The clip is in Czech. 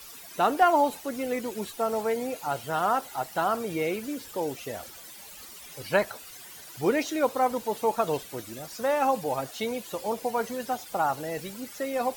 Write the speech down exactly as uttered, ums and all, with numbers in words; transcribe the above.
Tam dal Hospodin lidu ustanovení a řád a tam jej vyzkoušel. Řekl, budeš-li opravdu poslouchat Hospodina, svého Boha, činit, co on považuje za správné, řídit se jeho